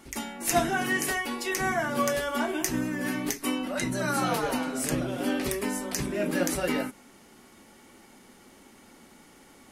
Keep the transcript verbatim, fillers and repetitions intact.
Sahar zencine uyanardım. Hayda. Sahar zencine uyanardım.